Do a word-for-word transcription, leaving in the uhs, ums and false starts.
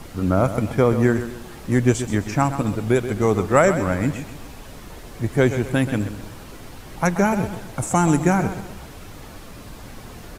enough until you're you're just you're chomping at the bit to go to the driving range because you're thinking, I got it. I finally got it.